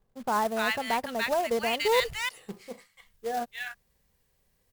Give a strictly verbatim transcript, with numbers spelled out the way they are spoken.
Five, and Five, I come and back, I'm like, wait, it ended? Yeah. yeah.